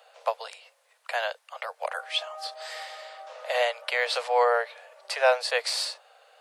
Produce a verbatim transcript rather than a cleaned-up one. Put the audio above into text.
bubbly, kind of underwater sounds. And Gears of War two thousand six